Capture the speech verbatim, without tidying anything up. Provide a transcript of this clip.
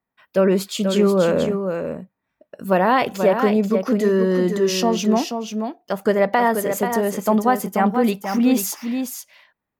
dans le studio, dans le studio euh, euh, voilà, qui voilà, a connu, beaucoup, a connu de, beaucoup de, de changements. De changements. Parce que pas, cette, cette, cet endroit, c'était un peu les coulisses, coulisses